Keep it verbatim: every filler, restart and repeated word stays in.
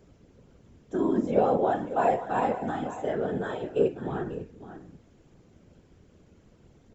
two zero one five five nine seven nine eight one.